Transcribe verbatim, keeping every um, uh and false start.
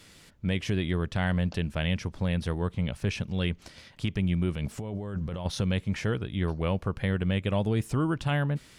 Make sure that your retirement and financial plans are working efficiently, keeping you moving forward, but also making sure that you're well prepared to make it all the way through retirement